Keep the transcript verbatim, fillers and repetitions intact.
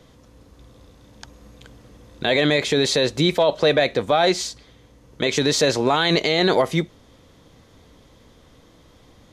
Now I gotta make sure this says default playback device. Make sure this says line in, or if you